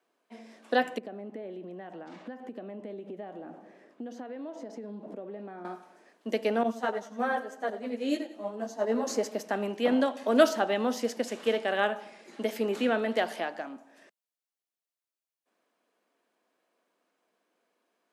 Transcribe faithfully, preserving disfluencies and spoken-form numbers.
prácticamente eliminarla, prácticamente liquidarla. No sabemos si ha sido un problema de que no sabe sumar, restar o dividir, o no sabemos si es que está mintiendo, o no sabemos si es que se quiere cargar definitivamente al GEACAM.